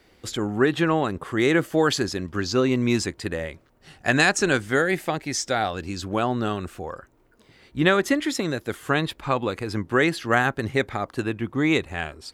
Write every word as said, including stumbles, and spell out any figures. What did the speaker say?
most original and creative forces in Brazilian music today. And that's in a very funky style that he's well known for. You know, it's interesting that the French public has embraced rap and hip-hop to the degree it has.